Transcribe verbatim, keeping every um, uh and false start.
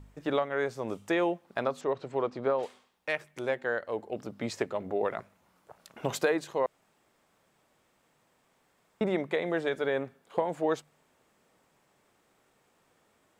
Dat je langer is dan de tail en dat zorgt ervoor dat hij wel echt lekker ook op de piste kan boarden. Nog steeds gewoon medium camber zit erin, gewoon voor